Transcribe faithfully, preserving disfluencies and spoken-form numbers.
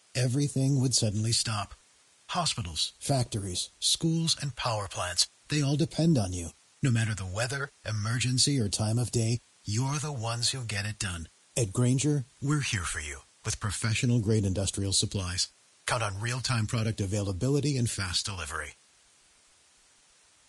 everything would suddenly stop. Hospitals, factories, schools, and power plants, they all depend on you. No matter the weather, emergency, or time of day, you're the ones who get it done. At Grainger, we're here for you with professional-grade industrial supplies. Count on real-time product availability and fast delivery.